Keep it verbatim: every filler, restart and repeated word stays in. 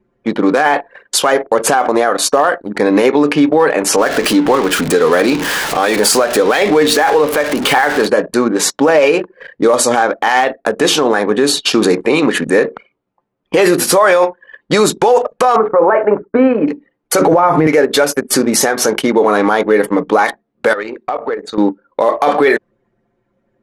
you through that. Swipe or tap on the arrow to start. You can enable the keyboard and select the keyboard, which we did already. Uh, you can select your language. That will affect the characters that do display. You also have add additional languages. Choose a theme, which we did. Here's your tutorial. Use both thumbs for lightning speed. Took a while for me to get adjusted to the Samsung keyboard when I migrated from a BlackBerry, upgraded to, or upgraded